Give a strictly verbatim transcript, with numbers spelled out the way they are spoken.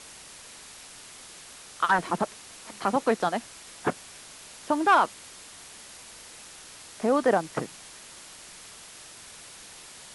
아, 다섯, 다섯 글자네. 정답! 데오드란트.